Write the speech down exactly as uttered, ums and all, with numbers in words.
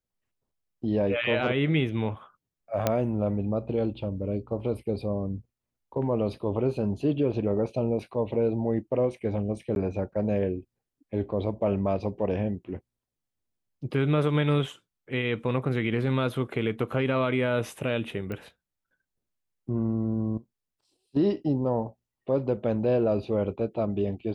Y hay Eh, cofres, ahí mismo. ajá, en la misma Trial Chamber hay cofres que son como los cofres sencillos y luego están los cofres muy pros que son los que le sacan el, el coso palmazo, por ejemplo. Entonces, más o menos, eh, puedo uno conseguir ese mazo que le toca ir a varias trial chambers. Mm, sí y no, pues depende de la suerte también que